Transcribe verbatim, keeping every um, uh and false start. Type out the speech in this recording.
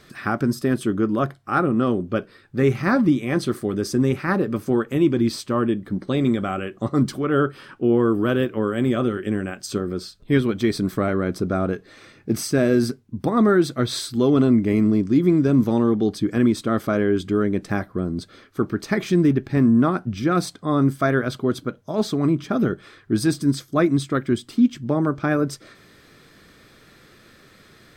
happenstance or good luck, I don't know, but they have the answer for this, and they had it before anybody started complaining about it on Twitter or Reddit or any other internet service. Here's what Jason Fry writes about it. It says, bombers are slow and ungainly, leaving them vulnerable to enemy starfighters during attack runs. For protection, they depend not just on fighter escorts, but also on each other. Resistance flight instructors teach bomber pilots